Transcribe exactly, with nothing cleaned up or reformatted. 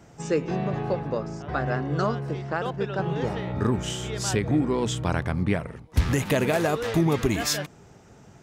Seguimos con vos para no dejar de cambiar. Rus, seguros para cambiar. Descarga la app Puma Pris.